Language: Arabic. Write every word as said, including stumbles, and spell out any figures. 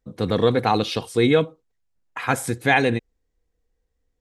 تدربت على الشخصيه، حست فعلا